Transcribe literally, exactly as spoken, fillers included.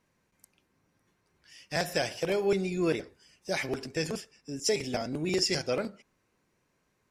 Ahat kra n win yuri taḥbult n tatut d tagella n wi as-iheddren.